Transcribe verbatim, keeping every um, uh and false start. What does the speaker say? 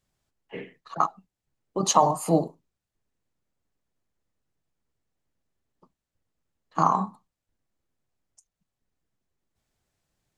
好，不重复。好。